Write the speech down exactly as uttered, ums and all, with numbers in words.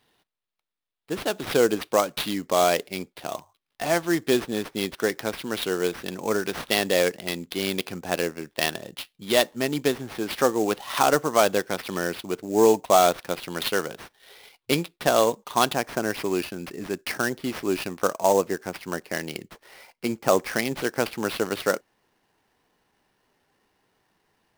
This episode is brought to you by Inktel. Every business needs great customer service in order to stand out and gain a competitive advantage. Yet many businesses struggle with how to provide their customers with world-class customer service. Inktel Contact Center Solutions is a turnkey solution for all of your customer care needs. Inktel trains their customer service reps